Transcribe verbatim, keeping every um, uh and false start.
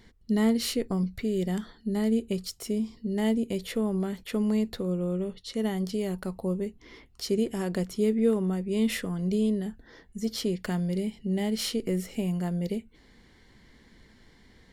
narishi omupiira nari ekiti nari ekyoma ky'omwetorooro ky'erangi ya kakobe kiri ahagati y'ebyoma by'enshondo ina zikikamire narishi ezihengamire.